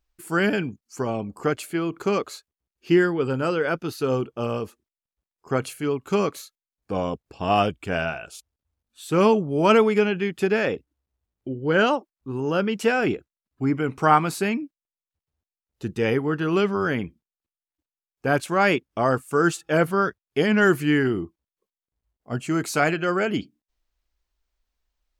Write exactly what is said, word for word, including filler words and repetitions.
Friend from Crutchfield Cooks, here with another episode of Crutchfield Cooks, the podcast. So what are we going to do today? Well, let me tell you, we've been promising. Today we're delivering. That's right, our first ever interview. Aren't you excited already?